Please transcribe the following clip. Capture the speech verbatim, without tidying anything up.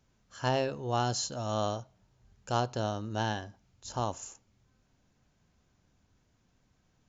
I was a got a man tough